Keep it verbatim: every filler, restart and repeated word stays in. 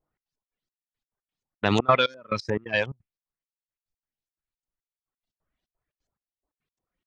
Dame una breve reseña, ¿eh?